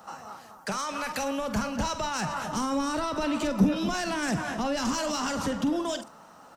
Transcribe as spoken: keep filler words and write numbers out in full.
काम न कौनो धंधा बा, हमारा बन के घूमे लाए और हर बाहर से दूनो